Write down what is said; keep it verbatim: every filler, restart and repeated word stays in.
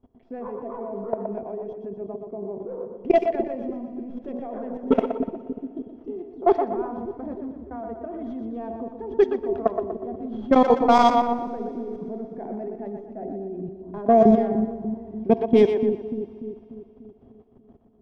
krzewy takie ozdobne, o jeszcze dodatkowo pieska też mam truszczyka obecnie. Trochę warzyw, trochę truskawek, trochę ziemniaków, każdego po prostu, jakieś zioła, tutaj borówka amerykańska i aronia, rzodkiewki.